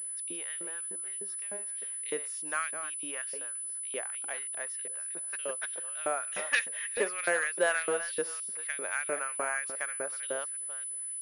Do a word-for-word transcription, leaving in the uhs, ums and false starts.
B M M is, guys. It's not B D S M. Yeah, I, I said that. So, because uh, when I read that, I was just kind of, I don't know, my eyes kind of messed it up.